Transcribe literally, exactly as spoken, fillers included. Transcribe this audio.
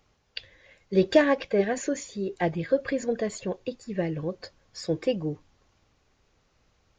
Les caractères associés à des représentations équivalentes sont égaux.